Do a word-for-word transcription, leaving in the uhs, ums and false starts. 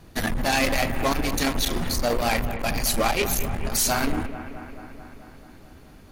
and died at Bonny Junction, survived by his wife, a son,